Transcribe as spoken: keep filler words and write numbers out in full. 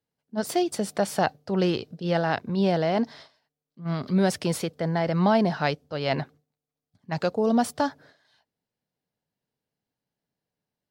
No se itse asiassa tässä tuli vielä mieleen myöskin sitten näiden mainehaittojen näkökulmasta.